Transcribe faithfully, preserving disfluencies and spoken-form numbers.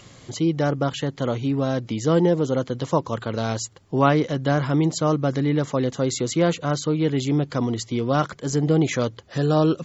در بخش طراحی و دیزاین وزارت دفاع کار کرده است. وی در همین سال به دلیل فعالیت‌های سیاسیش از سوی رژیم کمونیستی وقت زندانی شد. هلال